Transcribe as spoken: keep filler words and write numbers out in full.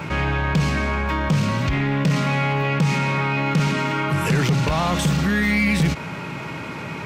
There's a box of greasy